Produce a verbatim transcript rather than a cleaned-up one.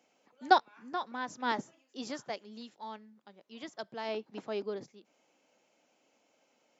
not not mask mask it's just like leave on on your, you just apply before you go to sleep.